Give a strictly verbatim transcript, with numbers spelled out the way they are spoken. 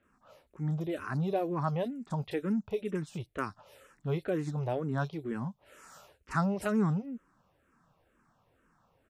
국민들이 아니라고 하면 정책은 폐기될 수 있다. 여기까지 지금 나온 이야기고요. 장상윤